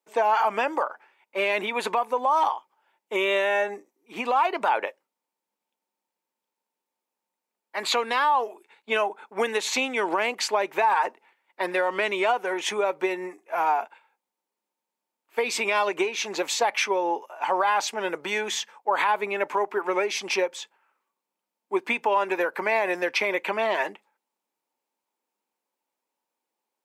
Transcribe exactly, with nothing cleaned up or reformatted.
uh, a member, and he was above the law, and he lied about it. And so now, you know, when the senior ranks like that, and there are many others who have been uh, facing allegations of sexual harassment and abuse or having inappropriate relationships with people under their command, in their chain of command,